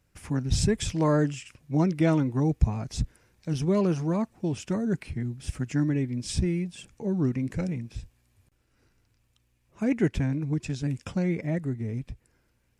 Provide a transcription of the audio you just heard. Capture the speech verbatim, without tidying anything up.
For the six large one-gallon grow pots, as well as rock wool starter cubes for germinating seeds or rooting cuttings. Hydroton, which is a clay aggregate,